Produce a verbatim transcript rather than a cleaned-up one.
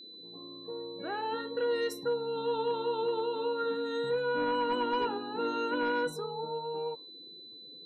ventris tui, Iesus.